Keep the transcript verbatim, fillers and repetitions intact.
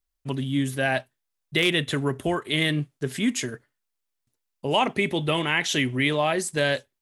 able to use that data to report in the future. A lot of people don't actually realize that